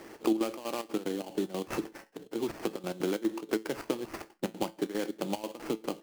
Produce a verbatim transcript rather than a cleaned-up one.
tuulekaara töö abinõusid, tõhustada nende leviku tõkestamist ning motiveerida maakasutajat